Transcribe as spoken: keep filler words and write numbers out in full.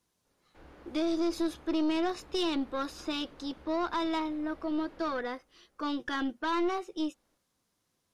Desde sus primeros tiempos se equipó a las locomotoras con campanas y